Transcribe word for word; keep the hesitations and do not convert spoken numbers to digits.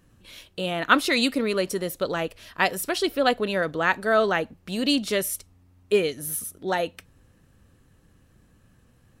And I'm sure you can relate to this, but like, I especially feel like when you're a Black girl, like beauty just is like,